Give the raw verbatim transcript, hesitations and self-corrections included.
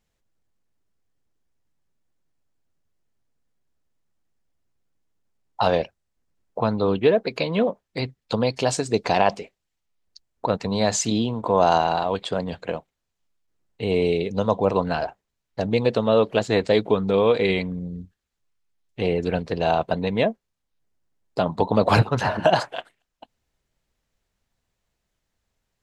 A ver, cuando yo era pequeño, eh, tomé clases de karate, cuando tenía cinco a ocho años, creo. Eh, no me acuerdo nada. También he tomado clases de taekwondo en, eh, durante la pandemia. Tampoco me acuerdo nada.